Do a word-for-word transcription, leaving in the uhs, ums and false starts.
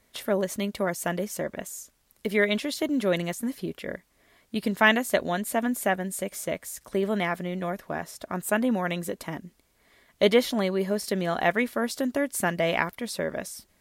for listening to our Sunday service. If you're interested in joining us in the future, you can find us at one seven seven six six Cleveland Avenue Northwest on Sunday mornings at ten. Additionally, we host a meal every first and third Sunday after service,